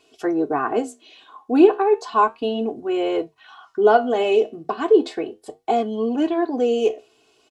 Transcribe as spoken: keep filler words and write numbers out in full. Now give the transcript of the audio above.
for you guys. We are talking with Lovely Body Treats, and literally